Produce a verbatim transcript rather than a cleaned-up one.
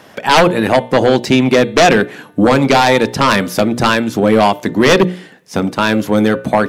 out and help the whole team get better, one guy at a time, sometimes way off the grid, sometimes when they're parked